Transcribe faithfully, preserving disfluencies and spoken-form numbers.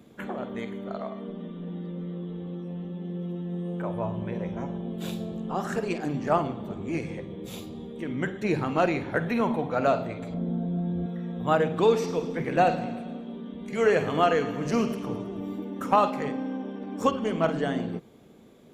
खड़ा देखता रहा। कहा मेरे रब, आखिरी अंजाम तो ये है कि मिट्टी हमारी हड्डियों को गला देगी, हमारे गोश्त को पिघला देगी, कीड़े हमारे वजूद को खा के खुद भी मर जाएंगे।